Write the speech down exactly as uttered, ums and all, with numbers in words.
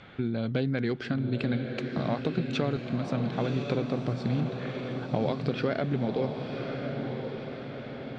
باينري اوبشن دي كانت اعتقد اتشهرت مثلا من حوالي تلات اربع سنين او اكتر شويه قبل موضوع